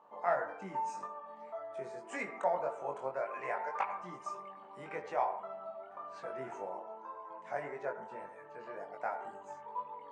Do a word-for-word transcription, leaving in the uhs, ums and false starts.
二弟子，就是最高的佛陀的两个大弟子，一个叫舍利佛，还有一个叫弥犍连，这是两个大弟子。